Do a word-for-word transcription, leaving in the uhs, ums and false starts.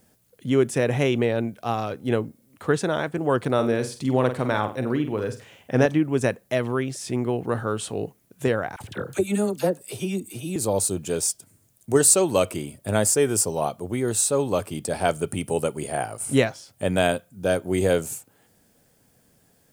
you had said, hey, man, uh, you know, Chris and I have been working on this. Do you want to come out and read with us? And that dude was at every single rehearsal thereafter. But, you know, that he he's also just... We're so lucky, and I say this a lot, but we are so lucky to have the people that we have. Yes. And that that we have...